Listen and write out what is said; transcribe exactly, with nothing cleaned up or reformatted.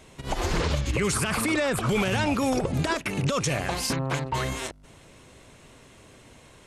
Już za chwilę w Bumerangu Duck Dodgers.